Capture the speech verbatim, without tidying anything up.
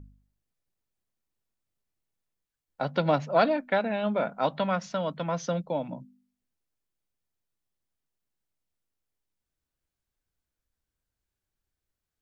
Automação. Olha, caramba. Automação, automação como?